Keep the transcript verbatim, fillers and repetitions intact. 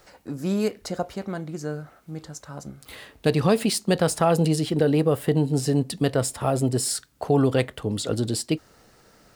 Wie therapiert man diese Metastasen? Na, die häufigsten Metastasen, die sich in der Leber finden, sind Metastasen des Kolorektums, also des Dick